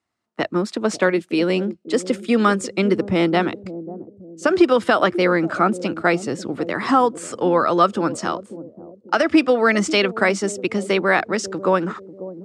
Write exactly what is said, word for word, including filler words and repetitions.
that most of us started feeling just a few months into the pandemic. Some people felt like they were in constant crisis over their health or a loved one's health. Other people were in a state of crisis because they were at risk of going